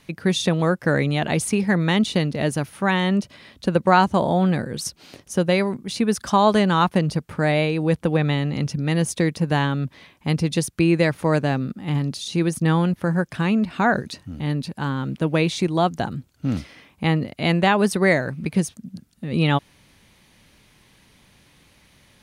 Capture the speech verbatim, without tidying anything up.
a Christian worker, and yet I see her mentioned as a friend to the brothel owners. So they were, she was called in often to pray with the women and to minister to them and to just be there for them. And she was known for her kind heart hmm. and um, the way she loved them. Hmm. And and that was rare because, you know,